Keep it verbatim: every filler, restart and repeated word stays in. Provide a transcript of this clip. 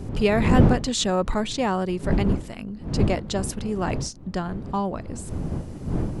Pierre had but to show a partiality for anything to get just what he liked done always.